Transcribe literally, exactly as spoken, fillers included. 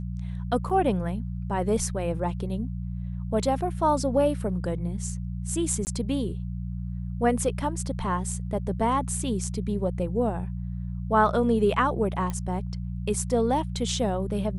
Accordingly, by this way of reckoning, whatever falls away from goodness ceases to be, whence it comes to pass that the bad cease to be what they were, while only the outward aspect is still left to show they have